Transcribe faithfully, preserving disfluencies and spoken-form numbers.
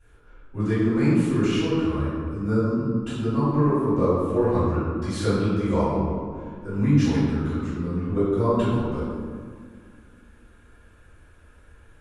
where they remained for a short time, and then, to the number of about four hundred, descended the Ottawa and rejoined their countrymen who had gone to Quebec.